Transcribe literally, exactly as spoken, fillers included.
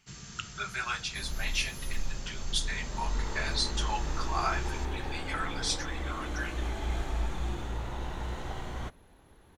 The village is mentioned in the Domesday Book as Tobe Clive in the Earlistry hundred.